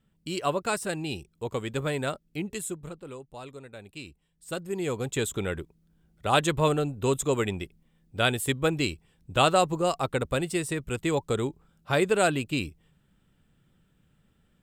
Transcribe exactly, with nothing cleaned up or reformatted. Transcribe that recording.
ఈ అవకాశాన్ని ఒక విధమైన ఇంటి శుభ్రతలో పాల్గొనడానికి సద్వినియోగం చేసుకున్నాడు. రాజభవనం దోచుకోబడింది, దాని సిబ్బంది, దాదాపుగా అక్కడ పనిచేసే ప్రతి ఒక్కరూ హైదర్ అలీకి